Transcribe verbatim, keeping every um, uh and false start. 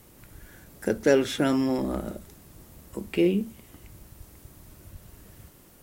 Catal Samoa, ok?